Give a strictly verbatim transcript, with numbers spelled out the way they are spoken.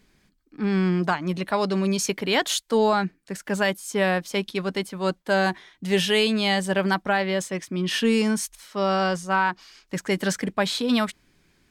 М, Да, ни для кого, думаю, не секрет, что, так сказать, э, всякие вот эти вот э, движения за равноправие секс-меньшинств, э, за, так сказать, раскрепощение